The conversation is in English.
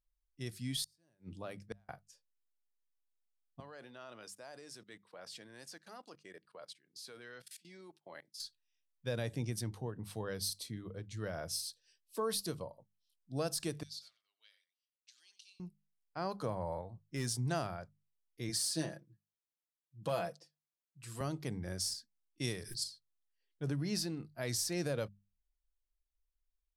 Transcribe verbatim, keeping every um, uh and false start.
if you sinned like that? All right, Anonymous, that is a big question, and it's a complicated question. So there are a few points that I think it's important for us to address. First of all, let's get this out of the way. Drinking alcohol is not a sin, but drunkenness is. Now, the reason I say that up